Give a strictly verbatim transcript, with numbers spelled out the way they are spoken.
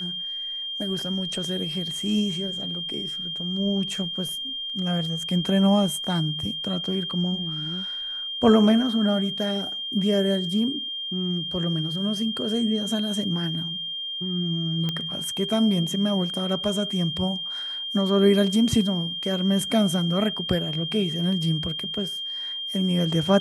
Me gusta mucho hacer ejercicio, es algo que disfruto mucho, pues la verdad es que entreno bastante, trato de ir como Mm, por lo menos una horita diaria al gym, mm, por lo menos unos cinco o seis días a la semana. Mm, lo que pasa es que también se me ha vuelto ahora pasatiempo no solo ir al gym, sino quedarme descansando a recuperar lo que hice en el gym, porque pues el nivel de fatiga